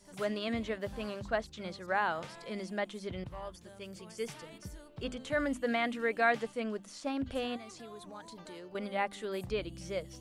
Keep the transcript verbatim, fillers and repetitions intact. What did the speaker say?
When the image of the thing in question is aroused, inasmuch as it involves the thing's existence, it determines the man to regard the thing with the same pain as he was wont to do when it actually did exist.